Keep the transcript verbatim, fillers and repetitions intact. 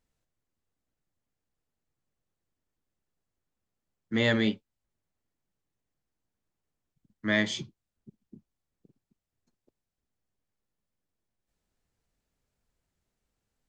مية مية. ماشي.